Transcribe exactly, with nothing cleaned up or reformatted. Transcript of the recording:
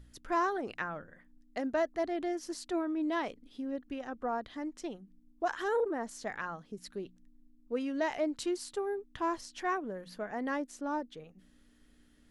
It's prowling hour, and but that it is a stormy night, he would be abroad hunting. What ho, Master Owl, he squeaked. Will you let in two storm-tossed travelers for a night's lodging?